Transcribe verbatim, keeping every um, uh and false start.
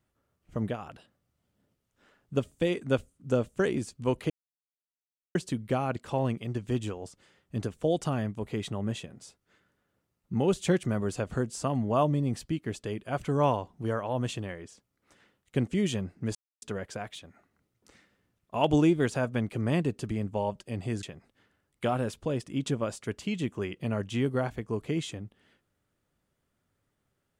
from God. The fa- the the phrase vocation refers to God calling individuals into full-time vocational missions. Most church members have heard some well-meaning speaker state, "After all, we are all missionaries." Confusion misdirects action. All believers have been commanded to be involved in His mission. God has placed each of us strategically in our geographic location